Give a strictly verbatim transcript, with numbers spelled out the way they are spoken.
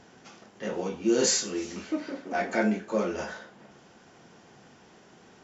That was years already. I can't recall lah.